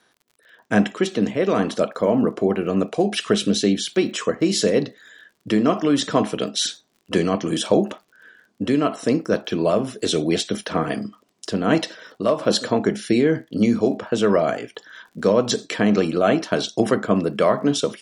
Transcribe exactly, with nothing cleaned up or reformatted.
And Christian Headlines dot com reported on the Pope's Christmas Eve speech where he said, "Do not lose confidence. Do not lose hope. Do not think that to love is a waste of time. Tonight, love has conquered fear, new hope has arrived. God's kindly light has overcome the darkness of